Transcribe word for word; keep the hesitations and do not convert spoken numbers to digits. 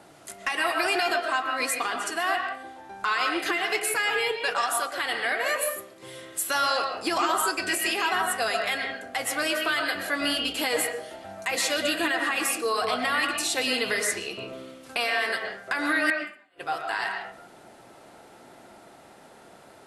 I don't really know the proper response to that. I'm kind of excited, but also kind of nervous. So you'll also get to see how that's going. And it's really fun for me because I showed you kind of high school, and now I get to show you university. And I'm really excited about that.